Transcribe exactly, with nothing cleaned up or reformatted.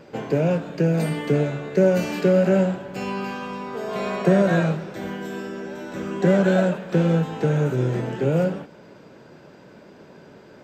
Da da da da da da da da da da da da da.